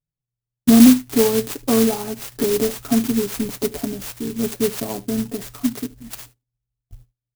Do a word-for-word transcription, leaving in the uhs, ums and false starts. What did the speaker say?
One of George Olave's greatest contributions to chemistry was resolving this controversy.